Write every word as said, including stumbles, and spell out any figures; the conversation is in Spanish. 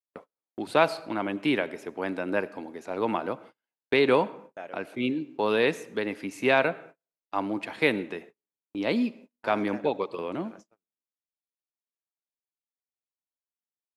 Usás una mentira que se puede entender como que es algo malo, pero claro. al fin podés beneficiar a mucha gente. Y ahí cambia claro. un poco todo, ¿no?